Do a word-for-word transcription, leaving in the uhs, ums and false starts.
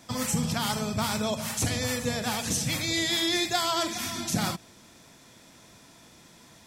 تو کربلا چه درخشیدن